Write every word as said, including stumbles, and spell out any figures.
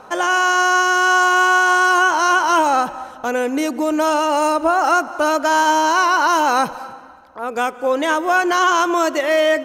निगुण भक्त गा अगा कोण्या वनामध्ये